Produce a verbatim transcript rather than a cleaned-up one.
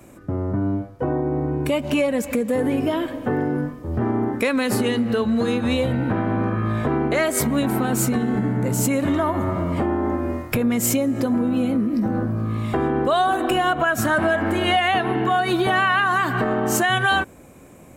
¿Qué quieres que te diga? Que me siento muy bien. Es muy fácil decirlo, que me siento muy bien, porque ha pasado el tiempo y ya se nos